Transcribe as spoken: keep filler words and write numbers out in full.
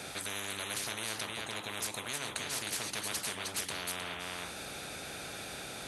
Desde la lejanía tampoco lo conozco bien, aunque sí son temas que me gusta